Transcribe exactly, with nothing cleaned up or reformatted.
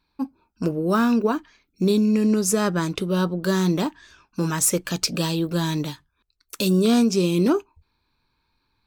mu buwangwa n'ennono z'abantu ba Buganda mu masekkati ga Uganda. Ennyanja eno